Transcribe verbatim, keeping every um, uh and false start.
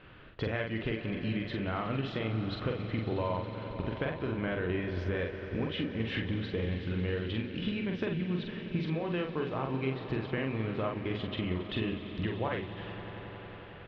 to have your cake and eat it too. Now, I understand he was cutting people off, but the fact of the matter is, is that once you introduce that into the marriage, and he even said he was, he's more there for his obligation to his family and his obligation to your, to your wife.